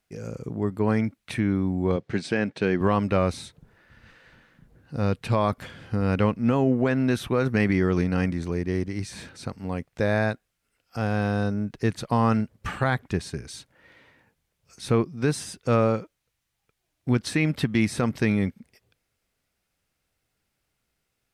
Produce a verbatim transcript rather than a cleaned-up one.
uh, we're going to uh, present a Ram Dass uh, talk. Uh, I don't know when this was, maybe early nineties, late eighties, something like that. And it's on practices. So this uh, would seem to be something